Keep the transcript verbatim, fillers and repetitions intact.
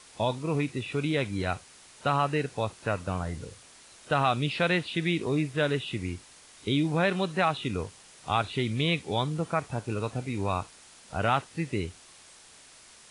অগ্র হইতে সরিয়া গিয়া তাহাদের পশ্চাৎ দাঁড়াইল। তাহা মিশরের শিবির ও ইসরায়েলের শিবির এই উভয়ের মধ্যে আসিল, আর সেই মেঘ ও অন্ধকার থাকিল, তথাপি উহা রাত্রিতে